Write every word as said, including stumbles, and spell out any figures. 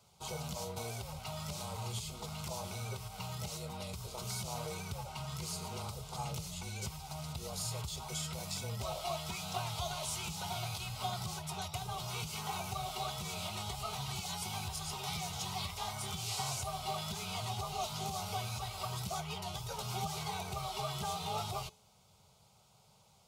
your motive, and I wish you would call me by your name, cause I'm sorry. This is not an apology. You are such a distraction. World War Three, plant all that seeds, but I'ma keep on moving till I got no peace in that World War Three. And then definitely I see the missiles in the air. Should I got to in that World War Three and then World War Four. I'm fighting, fighting when it's party and the liquor report in that World War no more.